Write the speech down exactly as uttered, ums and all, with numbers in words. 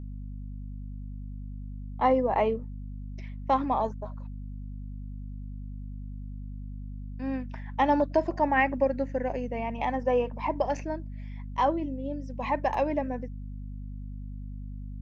أيوه، أيوه، فاهمة قصدك. إمم، أنا متّفقة معاك برضه في الرأي ده، يعني أنا زيّك باحب أصلًا أوي الmemes وباحب أوي لمّا بت